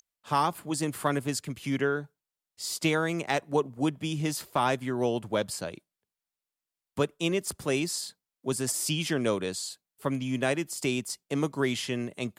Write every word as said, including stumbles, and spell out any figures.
Hoff was in front of his computer, staring at what would be his five-year-old website. But in its place was a seizure notice from the United States Immigration and